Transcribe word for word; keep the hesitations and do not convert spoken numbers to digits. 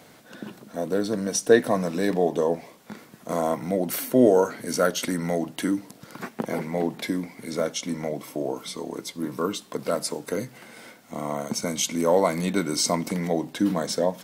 Uh, there's a mistake on the label though. Uh, mode four is actually mode two, and mode two is actually mode four, so it's reversed, but that's okay. Uh, essentially all I needed is something mode two myself.